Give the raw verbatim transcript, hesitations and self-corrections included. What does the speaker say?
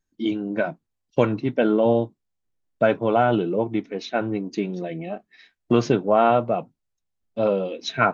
อิงกับคนที่เป็นโรคไบโพล่าหรือโรค depression จริงๆอะไรเงี้ยรู้สึกว่าแบบเออฉาก